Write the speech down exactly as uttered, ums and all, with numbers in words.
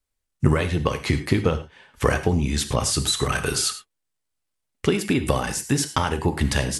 Narrated by Coop Cooper for Apple News Plus subscribers. Please be advised this article contains